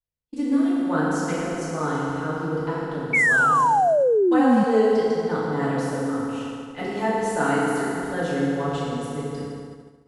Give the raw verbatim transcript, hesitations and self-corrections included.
He did not at once make up his mind how he would act on this last. While he lived, it did not matter so much, and he had besides a certain pleasure in watching his victim.